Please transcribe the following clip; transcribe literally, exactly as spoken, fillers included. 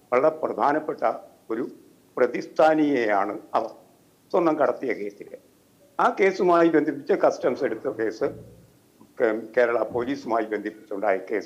വളരെ പ്രധാനപ്പെട്ട ഒരു പ്രതിസ്ഥാനീയെയാണ് അവർ സ്വർണം കടത്തിയ കേസിൽ. ആ കേസുമായി ബന്ധിപ്പിച്ച് കസ്റ്റംസ് എടുത്ത കേസ്, കേരള പോലീസുമായി ബന്ധിപ്പിച്ചുണ്ടായ കേസ്